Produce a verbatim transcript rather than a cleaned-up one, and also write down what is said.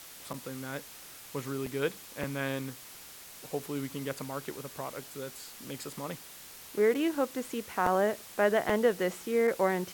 something that was really good, and then hopefully we can get to market with a product that makes us money. Where do you hope to see Palette by the end of this year or in